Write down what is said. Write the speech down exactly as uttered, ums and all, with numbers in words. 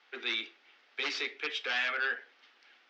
The basic pitch diameter